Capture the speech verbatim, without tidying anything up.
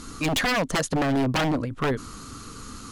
Internal testimony abundantly proved.